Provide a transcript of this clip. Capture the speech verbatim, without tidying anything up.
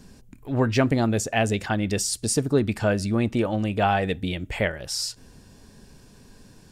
we're jumping on this as a Kanye diss specifically because you ain't the only guy that be in Paris.